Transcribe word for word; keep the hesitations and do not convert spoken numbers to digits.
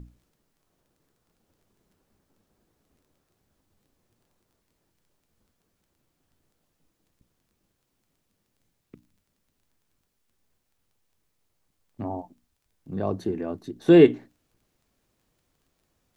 哦，了解了解，所以